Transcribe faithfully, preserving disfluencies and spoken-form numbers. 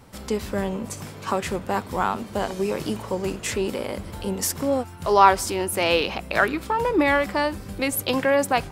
Different cultural background, but we are equally treated in the school. A lot of students say, hey, are you from America, Miss Ingrid? Like,